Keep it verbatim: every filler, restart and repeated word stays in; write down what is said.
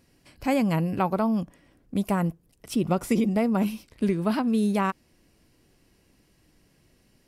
ถ้าอย่างนั้นเราก็ต้องมีการฉีดวัคซีนได้ไหมหรือว่ามียา